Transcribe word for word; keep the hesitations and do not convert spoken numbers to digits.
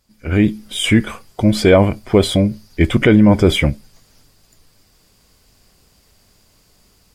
Riz, sucre, conserves, poissons et toute l'alimentation.